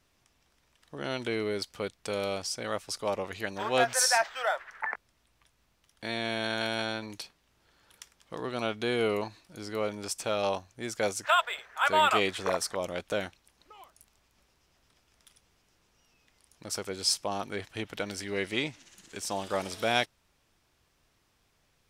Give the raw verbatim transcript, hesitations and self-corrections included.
What we're going to do is put, uh, say, a rifle squad over here in the woods. And what we're going to do is go ahead and just tell these guys to, to engage with that squad right there. Looks like they just spawned, they, he put down his U A V. It's no longer on his back.